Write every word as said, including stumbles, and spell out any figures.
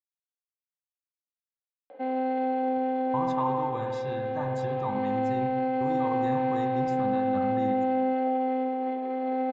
王朝多文士，但只懂明经，独有颜回名损的能力。